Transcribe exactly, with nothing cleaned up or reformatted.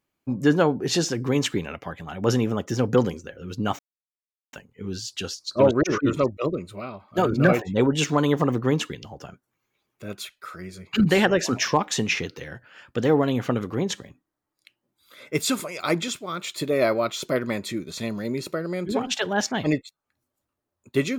There's no, it's just a green screen in a parking lot. It wasn't even like, there's no buildings there. There was nothing. It was just. Oh, was really? Trees. There's no buildings. Wow. No, there's no nothing. Idea. They were just running in front of a green screen the whole time. That's crazy. They had like some trucks and shit there, but they were running in front of a green screen. It's so funny. I just watched today, I watched Spider-Man two, the Sam Raimi Spider-Man two. You watched it last night. And it's, did you?